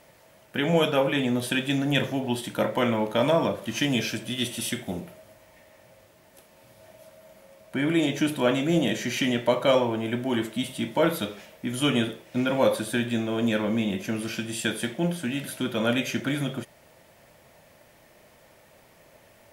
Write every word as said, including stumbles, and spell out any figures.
Прямое давление на срединный нерв в области карпального канала в течение шестидесяти секунд. Появление чувства онемения, ощущение покалывания или боли в кисти и пальцах и в зоне иннервации срединного нерва менее чем за шестьдесят секунд свидетельствует о наличии признаков